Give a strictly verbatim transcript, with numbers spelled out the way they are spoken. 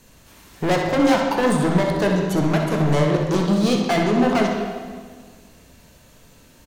La première cause de mortalité maternelle est liée à l'hémorragie.